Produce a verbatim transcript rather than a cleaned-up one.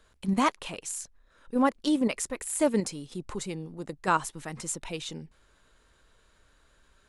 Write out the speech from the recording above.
In that case, we might even expect seventy, he put in with a gasp of anticipation.